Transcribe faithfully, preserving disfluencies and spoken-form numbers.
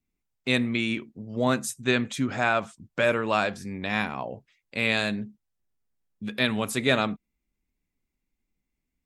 in me wants them to have better lives now. And, and once again, I'm,